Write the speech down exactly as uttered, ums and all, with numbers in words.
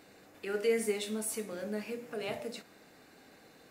Eu desejo uma semana repleta de